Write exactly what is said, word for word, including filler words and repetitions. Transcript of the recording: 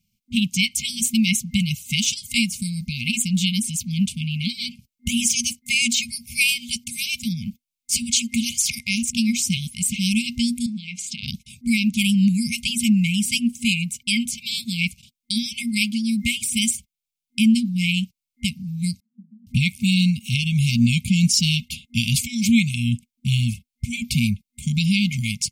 He did tell us the most beneficial foods for our bodies in Genesis one twenty-nine. These are the foods you were created to thrive on. So what you've got to start asking yourself is, how do I build a lifestyle where I'm getting more of these amazing foods into my life on a regular basis in the way that works? Back then, Adam had no concept, as far as we know, of protein, carbohydrates,